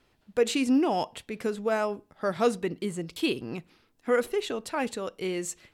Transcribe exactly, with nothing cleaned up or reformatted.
But she's not because, well, her husband isn't king. Her official title is